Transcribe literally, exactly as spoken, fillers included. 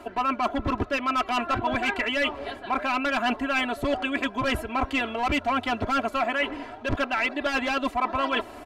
badan baa ku burburtay mana qaan dabka wixii kiciyay marka annaga hantida ayna suuqi wixii gubays markii laba iyo toban kan dukaanka soo xiray dibka dhacay dib aad iyo aad u fara badan way